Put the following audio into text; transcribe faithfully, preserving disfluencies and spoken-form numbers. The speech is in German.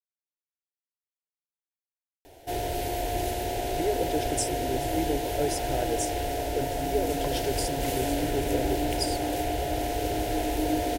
Wir unterstützen die Befriedung Euskadis und wir unterstützen die Befriedung Europas.